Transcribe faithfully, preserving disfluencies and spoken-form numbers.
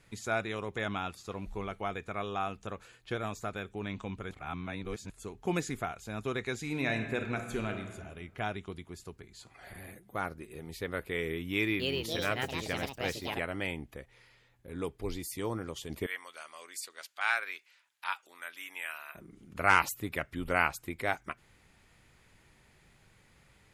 commissaria europea Malmström, con la quale tra l'altro c'erano state alcune incomprensioni. Come si fa, senatore Casini, a internazionalizzare il carico di questo peso? Eh, guardi, eh, mi sembra che ieri, ieri in Senato, Senato ci siamo espressi chiaramente. Eh, l'opposizione, lo sentiremo da Maurizio Gasparri, ha una linea drastica, più drastica, ma